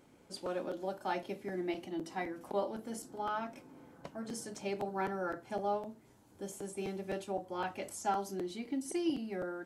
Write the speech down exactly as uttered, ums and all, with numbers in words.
This is what it would look like if you were to make an entire quilt with this block, or just a table runner or a pillow. This is the individual block itself, and as you can see, your